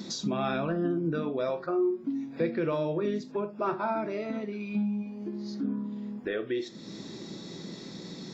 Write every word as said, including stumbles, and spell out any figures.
smile and a welcome that could always put my heart at ease. There'll be